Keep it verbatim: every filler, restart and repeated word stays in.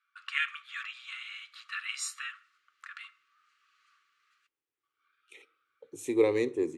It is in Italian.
che migliorie gli dareste, capì? Sicuramente sì.